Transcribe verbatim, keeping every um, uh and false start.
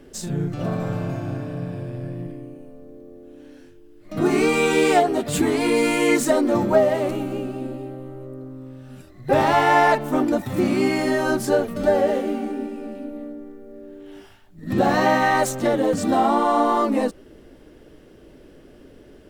survive. We and the trees and the way, back from the fields of play, lasted as long as